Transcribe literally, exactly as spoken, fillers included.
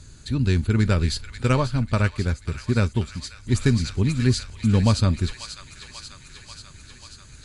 de enfermedades trabajan para que las terceras dosis estén disponibles lo más antes posible.